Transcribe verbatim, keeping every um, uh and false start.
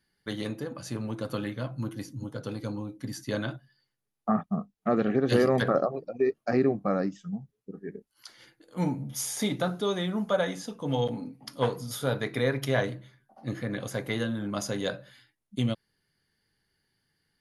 creyente, ha sido muy católica, muy, muy católica, muy cristiana. Ajá. Ah, te refieres a ir a un, para, a ir a un paraíso, ¿no? ¿Te refieres? Sí, tanto de ir a un paraíso como, o, o sea, de creer que hay, en general, o sea, que hay en el más allá. Y me